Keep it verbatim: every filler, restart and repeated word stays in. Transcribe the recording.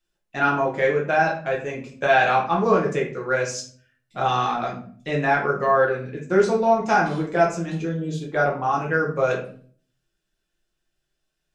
and I'm okay with that. I think that I'm willing to take the risk uh, in that regard. And if there's a long time, and we've got some injury news we've got to monitor, but